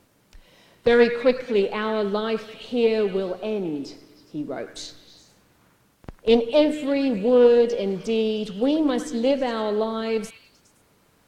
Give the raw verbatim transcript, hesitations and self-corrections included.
Very quickly, our life here will end, he wrote. In every word and deed, we must live our lives